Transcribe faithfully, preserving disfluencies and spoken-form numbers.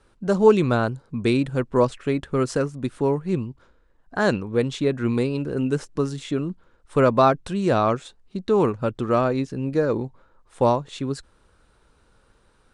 The holy man bade her prostrate herself before him, and when she had remained in this position for about three hours, he told her to rise and go, for she was